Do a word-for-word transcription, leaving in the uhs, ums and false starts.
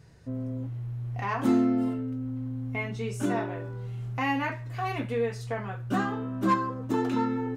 F, and G seven. And I kind of do a strum of bum, bum, bum, bum,